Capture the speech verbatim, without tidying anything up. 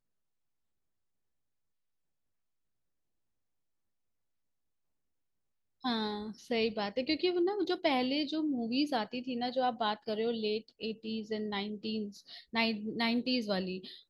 हाँ सही बात है, क्योंकि वो ना जो पहले जो मूवीज आती थी ना, जो आप बात कर रहे हो late eighties and nineties, nineties वाली,